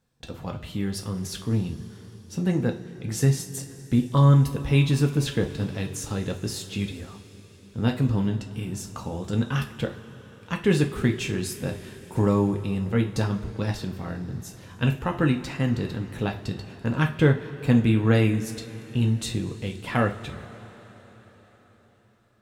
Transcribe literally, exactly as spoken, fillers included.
of what appears on screen, something that exists beyond the pages of the script and outside of the studio. And that component is called an actor. Actors are creatures that grow in very damp, wet environments, and if properly tended and collected, an actor can be raised into a character.